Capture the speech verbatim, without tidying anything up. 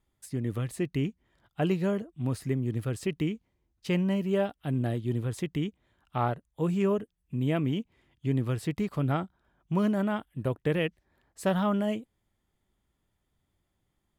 university, Aligarh ᱢᱩᱥᱞᱤᱢ university, Chennai ᱨᱮᱭᱟᱜ ᱟᱱᱱᱟ university ᱟᱨ ᱳᱦᱤᱭᱳᱨ Miami university ᱠᱷᱚᱱᱟᱜ ᱢᱟᱹᱱ ᱟᱱᱟᱜ ᱰᱚᱠᱴᱚᱨᱮᱴ ᱥᱟᱨᱦᱟᱣᱱᱟᱭ